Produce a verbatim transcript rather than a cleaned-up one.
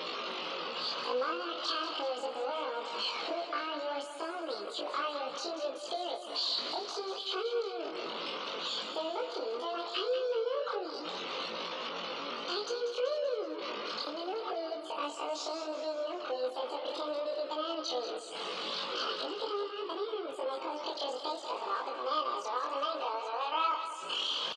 Among all the caterpillars of the world, who are your soulmates? Who are your kindred spirits? They can't find you. They're looking. They're like, I am the milkweed. I can't find you. And the milkweeds are so ashamed of being milkweeds, they start pretending to be banana trees. Uh, look at all our bananas, and they post pictures of Facebook of all the bananas or all the mangoes or whatever else.